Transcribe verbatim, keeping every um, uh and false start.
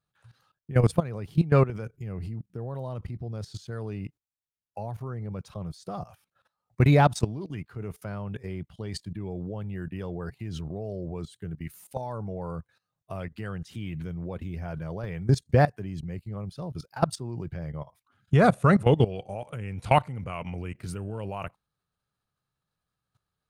You know, it's funny, like, he noted that, you know, he there weren't a lot of people necessarily offering him a ton of stuff, but he absolutely could have found a place to do a one-year deal where his role was gonna be far more, uh, guaranteed than what he had in L A, and this bet that he's making on himself is absolutely paying off. Yeah, Frank Vogel, all in talking about Malik, 'cause there were a lot of